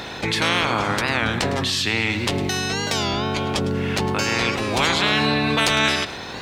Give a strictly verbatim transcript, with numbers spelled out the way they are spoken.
torrency, but it wasn't my